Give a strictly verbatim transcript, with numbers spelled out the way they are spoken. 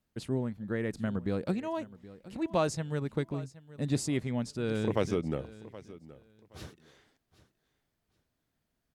This ruling from Grade Eight's memorabilia. Oh, you know what? Can we buzz him really quickly and just see if he wants to? What if I said no? What if I said no?